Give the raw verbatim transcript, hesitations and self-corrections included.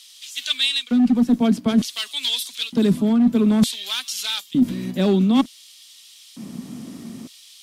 E também lembrando que você pode participar conosco pelo telefone, pelo nosso WhatsApp. É o nove